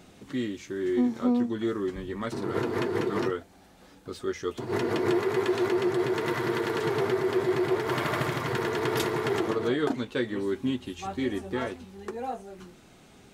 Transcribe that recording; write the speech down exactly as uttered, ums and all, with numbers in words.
Купи еще и угу. отрегулируй, найди мастера, тоже за свой счет. Продает, натягивают нити четыре пять.